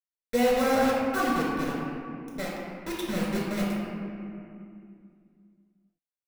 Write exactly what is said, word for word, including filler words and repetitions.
There were hundreds of them, which made it less.